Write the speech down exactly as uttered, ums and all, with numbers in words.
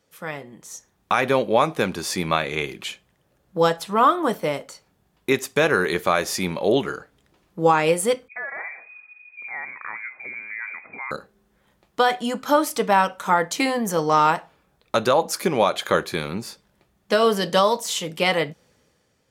Friends. I don't want them to see my age. What's wrong with it? It's better if I seem older. Why is it? But you post about cartoons a lot. Adults can watch cartoons. Those adults should get a